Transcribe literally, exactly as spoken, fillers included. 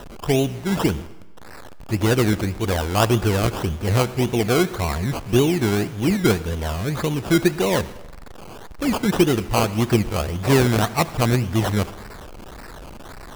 called Beacon. Together we can put our love into action to help people of all kinds build or rebuild their lives on the truth of God. Please consider the part you can play during our upcoming business